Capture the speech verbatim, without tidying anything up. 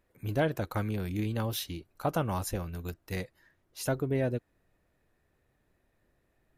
乱れた髪を結い直し、肩の汗をぬぐって、支度部屋で